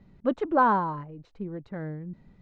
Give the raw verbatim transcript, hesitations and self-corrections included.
"Much obliged," he returned.